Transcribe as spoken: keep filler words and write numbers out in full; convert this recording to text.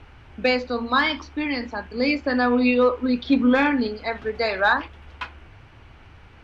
based on my experience at least, and I will, will keep learning every day, right?